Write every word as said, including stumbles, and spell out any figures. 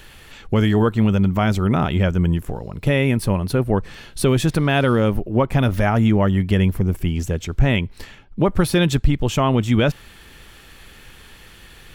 Whether you're working with an advisor or not, you have them in your four oh one k and so on and so forth. So it's just a matter of what kind of value are you getting for the fees that you're paying. What percentage of people, Sean, would you estimate